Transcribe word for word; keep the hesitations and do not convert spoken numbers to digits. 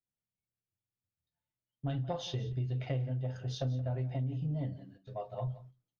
Mae'n bosib bydd y ceir yn dechrau symud ar ei pen ei hunain yn y dyfodol.